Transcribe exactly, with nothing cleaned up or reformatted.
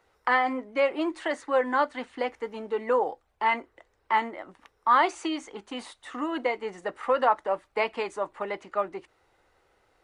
and their interests were not reflected in the law. And, and ISIS, it is true that it is the product of decades of political dictatorship.